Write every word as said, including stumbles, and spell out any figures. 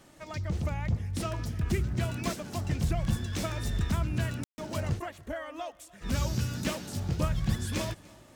Like a fact, so keep your motherfucking jokes, cause I'm that nigga with a fresh pair of lokes. No jokes, but smoke.